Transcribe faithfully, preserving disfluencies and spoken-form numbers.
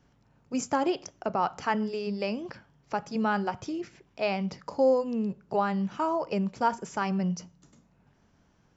we studied about Tan Lee Leng, Fatimah Lateef, and Koh Nguang How in class assignment